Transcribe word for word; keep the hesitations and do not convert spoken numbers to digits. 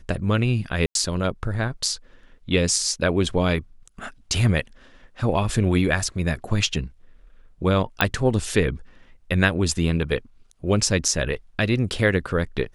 That money I had sewn up, perhaps? Yes, that was why... Damn it! How often will you ask me that question? Well, I told a fib, and that was the end of it. Once I'd said it, I didn't care to correct it.